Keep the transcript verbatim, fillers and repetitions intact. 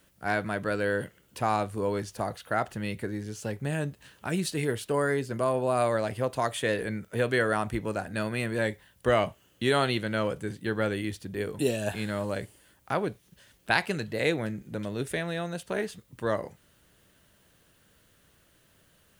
I have my brother Tav, who always talks crap to me because he's just like, man, I used to hear stories and blah, blah, blah. Or like he'll talk shit and he'll be around people that know me and be like, bro, you don't even know what this your brother used to do. Yeah. You know, like I would, back in the day when the Malou family owned this place, bro.